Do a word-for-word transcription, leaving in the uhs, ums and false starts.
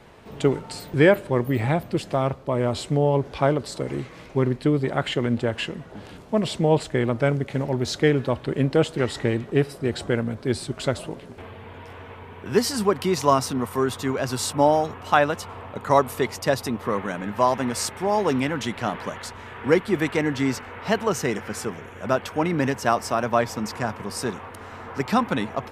to it. Therefore, we have to start by a small pilot study where we do the actual injection on a small scale, and then we can always scale it up to industrial scale if the experiment is successful. This is what Gislason refers to as a small pilot, a carb-fix testing program involving a sprawling energy complex, Reykjavik Energy's Hellisheiði facility, about twenty minutes outside of Iceland's capital city. The company, a